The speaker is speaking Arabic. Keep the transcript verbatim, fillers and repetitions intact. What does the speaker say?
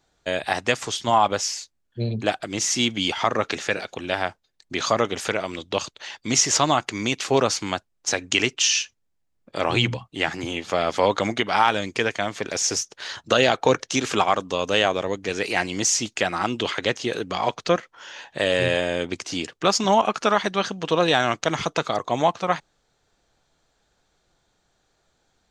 اهداف وصناعه بس. مم. لا، ميسي بيحرك الفرقه كلها، بيخرج الفرقه من الضغط. ميسي صنع كميه فرص ما تسجلتش مم. رهيبه يعني. ف- فهو كان ممكن يبقى اعلى من كده كمان في الاسيست. ضيع كور كتير في العارضه، ضيع ضربات جزاء. يعني ميسي كان عنده حاجات يبقى اكتر مم. آه بكتير. بلس ان هو اكتر واحد واخد بطولات. يعني لو كان حتى كارقام هو اكتر واحد